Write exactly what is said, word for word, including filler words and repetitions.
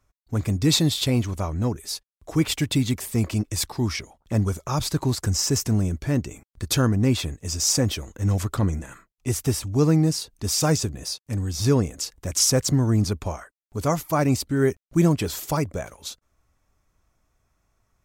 When conditions change without notice, quick strategic thinking is crucial. And with obstacles consistently impending, determination is essential in overcoming them. It's this willingness, decisiveness, and resilience that sets Marines apart. With our fighting spirit, we don't just fight battles.